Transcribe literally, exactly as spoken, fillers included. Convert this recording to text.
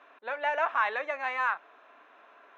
แล้วแล้วแล้วหายแล้วยังไงอ่ะ